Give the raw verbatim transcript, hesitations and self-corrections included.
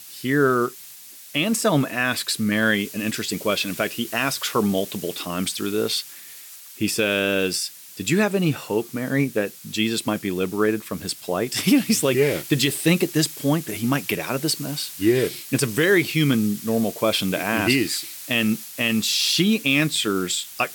Here, Anselm asks Mary an interesting question. In fact, he asks her multiple times through this. He says, did you have any hope, Mary, that Jesus might be liberated from his plight? You know, he's like, yeah. Did you think at this point that he might get out of this mess? Yeah. It's a very human, normal question to ask. It is. And, and she answers,